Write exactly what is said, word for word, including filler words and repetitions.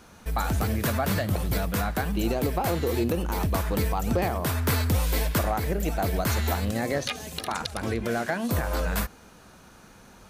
Pasang di depan dan juga belakang. Tidak lupa untuk linden apapun fan belt. Terakhir kita buat stangnya guys, pasang di belakang kanan.